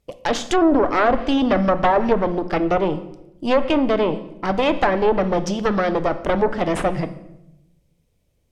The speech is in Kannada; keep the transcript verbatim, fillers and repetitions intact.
ಅಷ್ಟೊಂದು ಆರ್ತಿ ನಮ್ಮ ಬಾಲ್ಯವನ್ನು ಕಂಡರೆ, ಏಕೆಂದರೆ ಅದೇ ತಾನೇ ನಮ್ಮ ಜೀವಮಾನದ ಪ್ರಮುಖ ರಸಘಟ್